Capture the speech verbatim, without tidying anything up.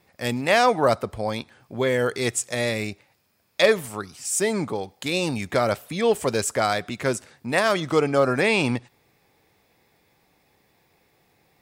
And now we're at the point where it's a every single game you got to feel for this guy, because now you go to Notre Dame